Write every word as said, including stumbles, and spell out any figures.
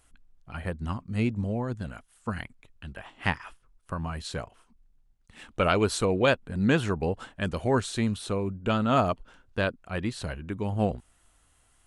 I had not made more than a franc and a half for myself. But I was so wet and miserable, and the horse seemed so done up, that I decided to go home.